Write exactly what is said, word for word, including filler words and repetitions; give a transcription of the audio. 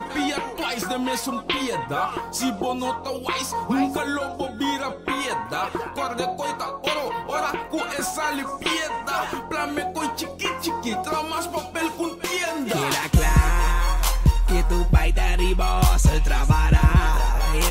Pia twice na mesma pieda. Si bonota wise, nunca lobo vira pieda. Corda coita oro, ora com essa lipieda. Plame coi chiqui chiqui, tramas papel con tienda. Queda claro que tu pai te arriba, el trabajo.